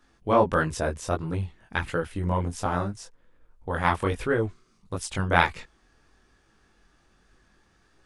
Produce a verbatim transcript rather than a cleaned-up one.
"Well," Burns said suddenly, after a few moments' silence, "we're halfway through. Let's turn back."